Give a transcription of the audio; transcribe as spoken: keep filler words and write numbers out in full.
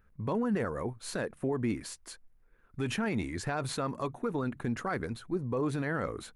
Bow and arrow set for beasts. The Chinese have some equivalent contrivance with bows and arrows.